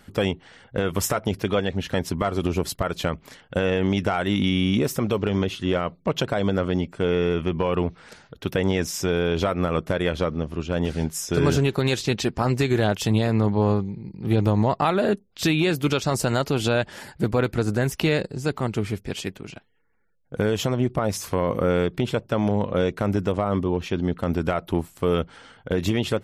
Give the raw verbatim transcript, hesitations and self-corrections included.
Tutaj w ostatnich tygodniach mieszkańcy bardzo dużo wsparcia mi dali i jestem dobrej myśli, a poczekajmy na wynik wyboru. Tutaj nie jest żadna loteria, żadne wróżenie, więc... To może niekoniecznie, czy pan wygra, czy nie, no bo wiadomo, ale czy jest duża szansa na to, że wybory prezydenckie zakończą się w pierwszej turze? Szanowni Państwo, pięć lat temu kandydowałem, było siedmiu kandydatów. Dziewięć lat